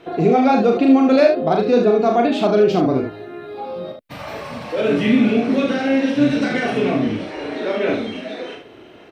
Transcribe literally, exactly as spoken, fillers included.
হিঙ্গলগঞ্জ দক্ষিণ মণ্ডলের ভারতীয় জনতা পার্টির সাধারণ সম্পাদক। যিনি মুখ্য